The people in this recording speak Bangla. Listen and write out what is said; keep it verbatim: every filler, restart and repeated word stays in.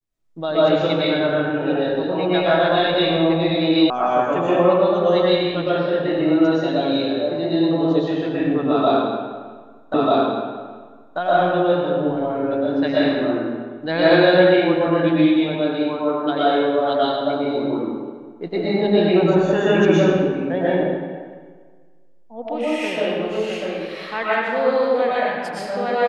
বা এইসব কেনাকাটার ভিতরে, তখন এই টাকাটা যায় যে এখান থেকে এই, আর সবচেয়ে বড় কথা ধরে যে ইউনিভার্সিটিতে যেগুলো দাঁড়িয়ে আছে, যে যেগুলো প্রসেসিং গুলো লাগে, তারা আসলে সাইকেল মানে দেখা গেল যে ইম্পর্টেন্ট বিল্ডিং বা যে ইম্পর্টেন্ট ফ্লাইওভার বা রাস্তা দিয়ে পড়ে, এতে কিন্তু একটা ইনফ্রাস্ট্রাকচার বিশাল ক্ষতি, তাই না? অবশ্যই অবশ্যই। আর তো তোমার আজকাল তো আর